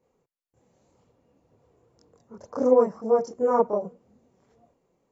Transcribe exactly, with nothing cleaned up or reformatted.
открой хватит на пол